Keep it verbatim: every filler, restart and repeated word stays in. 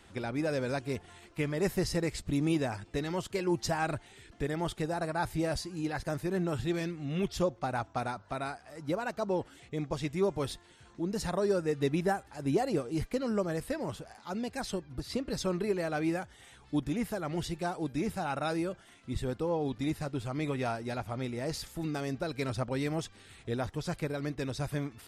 que la vida de verdad que, que merece ser exprimida. Tenemos que luchar, tenemos que dar gracias y las canciones nos sirven mucho para, para, para llevar a cabo en positivo pues un desarrollo de, de vida a diario, y es que nos lo merecemos. Hazme caso, siempre sonríele a la vida, utiliza la música, utiliza la radio y sobre todo utiliza a tus amigos y a, y a la familia. Es fundamental que nos apoyemos en las cosas que realmente nos hacen